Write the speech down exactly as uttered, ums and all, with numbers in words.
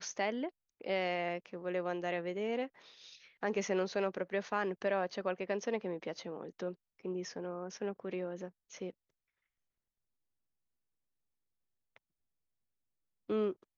Stelle, eh, che volevo andare a vedere, anche se non sono proprio fan, però c'è qualche canzone che mi piace molto, quindi sono, sono curiosa, sì. Mm.